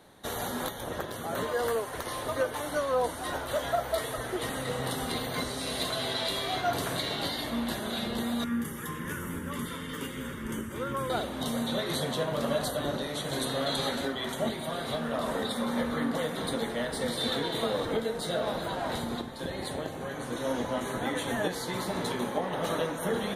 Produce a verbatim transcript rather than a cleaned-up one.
Ladies and gentlemen, the Men's Foundation is proud to contribute twenty-five hundred dollars for every win to the Cancer Institute for Women's Health. Today's win brings the total contribution this season to one hundred thirty.